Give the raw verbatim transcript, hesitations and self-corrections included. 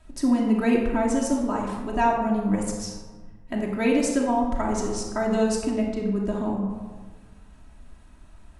to win the great prizes of life without running risks, and the greatest of all prizes are those connected with the home.